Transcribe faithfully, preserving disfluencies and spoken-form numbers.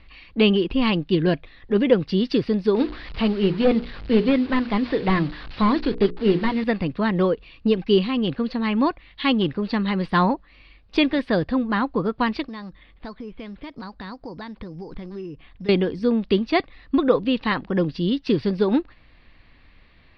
Đề nghị thi hành kỷ luật đối với đồng chí Trử Xuân Dũng, Thành ủy viên, Ủy viên Ban Cán sự Đảng, Phó Chủ tịch Ủy ban Nhân dân thành phố Hà Nội, nhiệm kỳ hai nghìn không trăm hai mươi mốt đến hai nghìn không trăm hai mươi sáu. Trên cơ sở thông báo của cơ quan chức năng, sau khi xem xét báo cáo của Ban Thường vụ Thành ủy về nội dung, tính chất, mức độ vi phạm của đồng chí Trử Xuân Dũng,